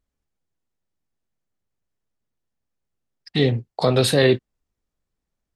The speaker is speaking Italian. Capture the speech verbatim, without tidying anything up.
Sì, quando sei